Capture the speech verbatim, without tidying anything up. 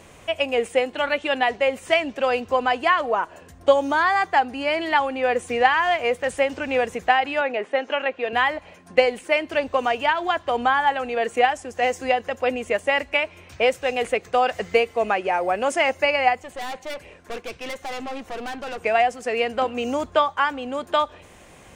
En el Centro Regional del Centro, en Comayagua. Tomada también la universidad, este centro universitario en el Centro Regional del Centro en Comayagua, tomada la universidad. Si usted es estudiante, pues ni se acerque, esto en el sector de Comayagua. No se despegue de H C H porque aquí le estaremos informando lo que vaya sucediendo minuto a minuto.